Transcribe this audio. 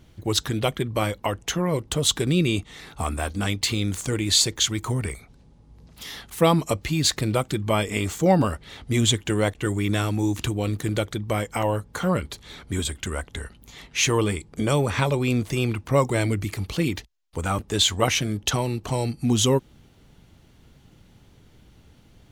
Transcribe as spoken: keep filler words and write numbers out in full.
was conducted by Arturo Toscanini on that nineteen thirty-six recording. From a piece conducted by a former music director, we now move to one conducted by our current music director. Surely no Halloween-themed program would be complete without this Russian tone poem Muzorka.